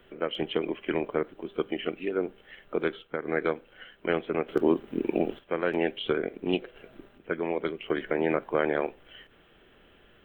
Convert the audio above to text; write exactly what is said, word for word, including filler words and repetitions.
w dalszym ciągu w kierunku artykułu sto pięćdziesiąt jeden kodeksu karnego, mające na celu ustalenie, czy nikt tego młodego człowieka nie nakłaniał